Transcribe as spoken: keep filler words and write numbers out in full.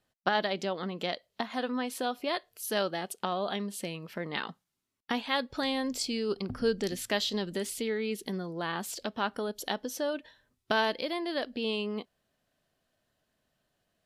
But I don't want to get ahead of myself yet, so that's all I'm saying for now. I had planned to include the discussion of this series in the last Apocalypse episode, but it ended up being